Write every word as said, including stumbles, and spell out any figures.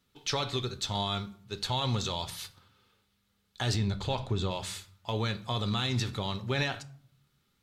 Tried to look at the time. The time was off, as in the clock was off. I went, oh, the mains have gone. Went out